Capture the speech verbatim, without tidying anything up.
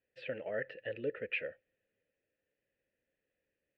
Western art and literature.